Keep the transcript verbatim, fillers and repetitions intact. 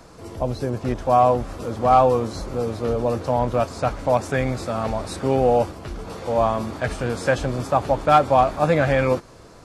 Obviously with year twelve as well, there was, there was a lot of times where I had to sacrifice things um, like school or, or um, extra sessions and stuff like that, but I think I handled it